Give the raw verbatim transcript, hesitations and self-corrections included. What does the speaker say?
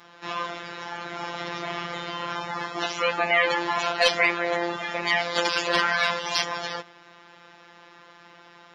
Everywhere.